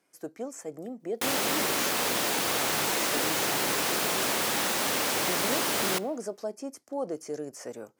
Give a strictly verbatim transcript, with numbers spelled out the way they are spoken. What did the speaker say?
Вступил с одним бедным юношей. Не мог заплатить подати рыцарю,